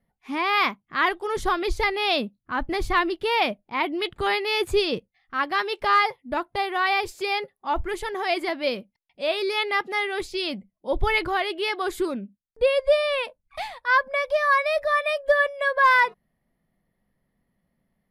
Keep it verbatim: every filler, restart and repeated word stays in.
হ্যাঁ, আর কোনো সমস্যা নেই। আপনার স্বামীকে অ্যাডমিট করে নিয়েছি। আগামীকাল ডক্টর রয় আসছেন, অপারেশন হয়ে যাবে। এই নেন আপনার রসিদ, ওপরে ঘরে গিয়ে বসুন। দিদি, আপনাকে অনেক অনেক ধন্যবাদ।